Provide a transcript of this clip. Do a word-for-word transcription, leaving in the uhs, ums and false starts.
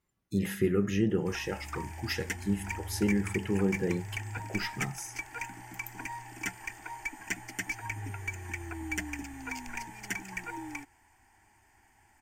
Il fait l'objet de recherches comme couche active pour cellules photovoltaïques à couche mince.